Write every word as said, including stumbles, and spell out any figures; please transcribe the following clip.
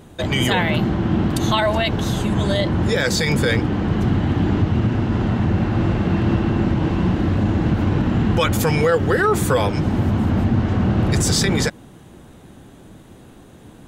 New York. Sorry. Harwick, Hewlett. Yeah, same thing. But from where we're from, it's the same exact.